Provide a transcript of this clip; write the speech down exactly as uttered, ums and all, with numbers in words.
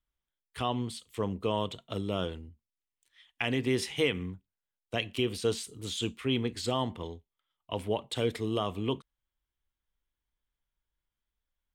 comes from God alone, and it is him that gives us the supreme example of what total love looks like.